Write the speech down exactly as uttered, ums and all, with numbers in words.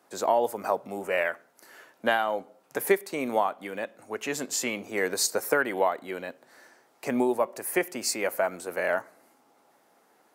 because all of them help move air. Now, the fifteen watt unit, which isn't seen here, this is the thirty watt unit, can move up to fifty C F Ms of air.